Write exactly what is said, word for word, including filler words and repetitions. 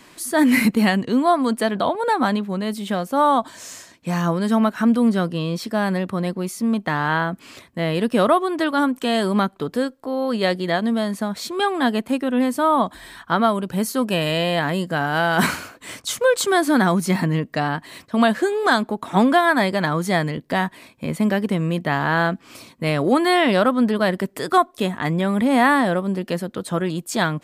출산에 대한 응원 문자를 너무나 많이 보내주셔서 야, 오늘 정말 감동적인 시간을 보내고 있습니다. 네, 이렇게 여러분들과 함께 음악도 듣고 이야기 나누면서 신명나게 태교를 해서 아마 우리 뱃속에 아이가 춤을 추면서 나오지 않을까, 정말 흥 많고 건강한 아이가 나오지 않을까 생각이 됩니다. 네, 오늘 여러분들과 이렇게 뜨겁게 안녕을 해야 여러분들께서 또 저를 잊지 않고